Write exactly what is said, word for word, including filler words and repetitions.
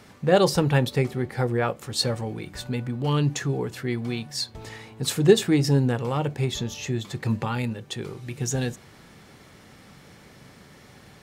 That'll sometimes take the recovery out for several weeks, maybe one, two, or three weeks. It's for this reason that a lot of patients choose to combine the two, because then it's